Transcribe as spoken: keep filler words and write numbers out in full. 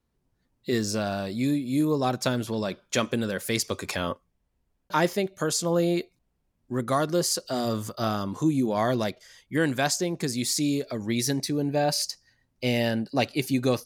is uh, you you a lot of times will like jump into their Facebook account. I think personally, regardless of um, who you are, like you're investing because you see a reason to invest. And like if you go